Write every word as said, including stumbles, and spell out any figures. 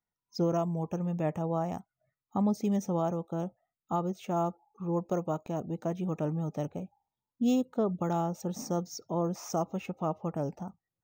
ज़ोरा motor में बैठा हुआ आया। हम उसी में सवार होकर आबिद शाह रोड पर वाक़या विकाजी होटल में उतर गए। ये एक बड़ा सरसब्ज और साफ शफाफ होटल था।